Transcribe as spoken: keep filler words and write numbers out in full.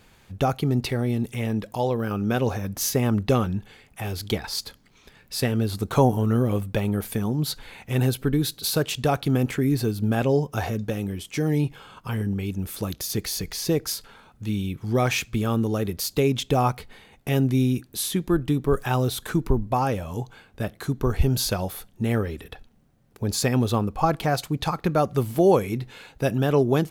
documentarian and all-around metalhead Sam Dunn as guest. Sam is the co-owner of Banger Films and has produced such documentaries as Metal, A Headbanger's Journey, Iron Maiden Flight six six six, the Rush Beyond the Lighted Stage doc, and the super-duper Alice Cooper bio that Cooper himself narrated. When Sam was on the podcast, we talked about the void that metal went